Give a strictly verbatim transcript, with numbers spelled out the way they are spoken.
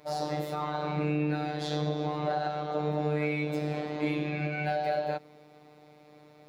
صرف عنا شر ما قضيت إنك